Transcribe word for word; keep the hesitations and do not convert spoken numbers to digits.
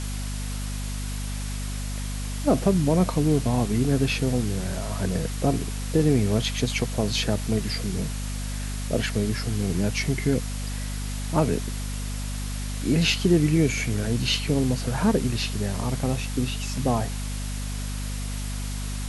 Ya tabii bana kalıyordu abi. Yine de şey olmuyor ya. Hani ben dediğim gibi açıkçası çok fazla şey yapmayı düşünmüyorum. Barışmayı düşünmüyorum ya. Çünkü abi ilişkide biliyorsun ya. İlişki olmasa her ilişkide ya. Arkadaşlık ilişkisi dahil.